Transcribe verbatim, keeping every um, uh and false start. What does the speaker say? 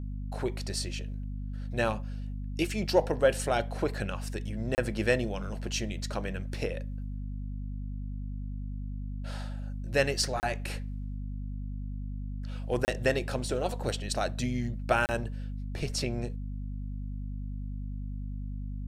quick decision. Now, if you drop a red flag quick enough that you never give anyone an opportunity to come in and pit, then it's like, or then, then it comes to another question. It's like, do you ban pitting